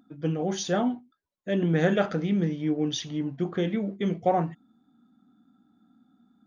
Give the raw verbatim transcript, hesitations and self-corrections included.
Ben Ɣussa anemhal aqdim d yiwen seg yimdukal-iw imeqqranen.